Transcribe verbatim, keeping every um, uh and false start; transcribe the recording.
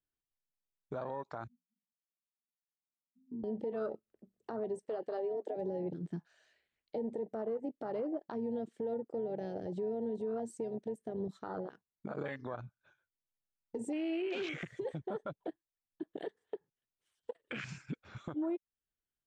La boca. Pero, a ver, espera, te la digo otra vez la adivinanza. Entre pared y pared hay una flor colorada. Llueva o no llueva, siempre está mojada. La lengua. Sí, muy